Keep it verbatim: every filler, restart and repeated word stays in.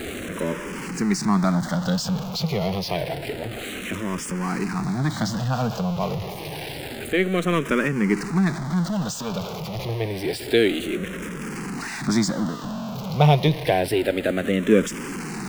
se, missä mä oon tällä hetkellä töissä, niin sekin on ihan sairaan kiva. Ja haastavaa ja ihanaa. Mä tykkään sitä ihan älyttömän paljon. Ja niin kuin mä oon sanonut täällä ennenkin, että mä en, mä en tunne siltä, että mä menisin edes töihin. No siis, mähän tykkään siitä, mitä mä teen työksi.